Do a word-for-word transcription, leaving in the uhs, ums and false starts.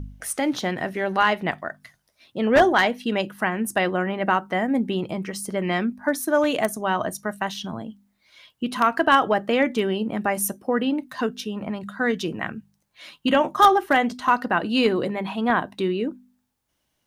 extension of your live network. In real life, you make friends by learning about them and being interested in them personally as well as professionally. You talk about what they are doing and by supporting, coaching, and encouraging them. You don't call a friend to talk about you and then hang up, do you?